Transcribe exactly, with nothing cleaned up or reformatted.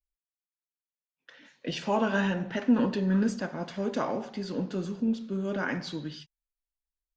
Ich fordere Herrn Patten und den Ministerrat heute auf, diese Untersuchungsbehörde einzurichten.